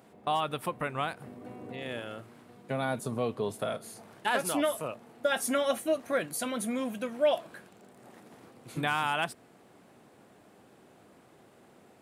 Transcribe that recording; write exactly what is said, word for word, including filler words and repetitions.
Oh, the footprint, right? Yeah. Gonna add some vocal stats. That's, that's not, not a foot. That's not a footprint. Someone's moved the rock. Nah, that's